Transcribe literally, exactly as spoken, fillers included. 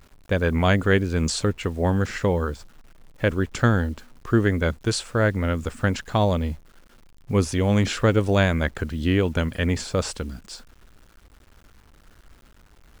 that had migrated in search of warmer shores had returned, proving that this fragment of the French colony was the only shred of land that could yield them any sustenance.